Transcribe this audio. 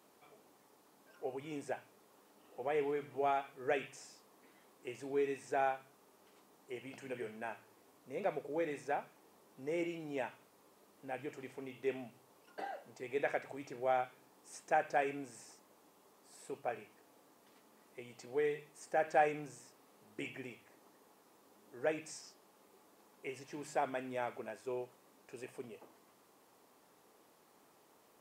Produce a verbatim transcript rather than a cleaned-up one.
obuyinza oba yeweebwa rights eziweereza ebintu bino byonna naye nga mu kuweereza n'erinnya nalyo tulifuniddemu nti egenda kati kuyitibwa Star Times Super League eyitibwe Star Times Big League. Rights ezikyusa amannya ago nazo tuzifunye.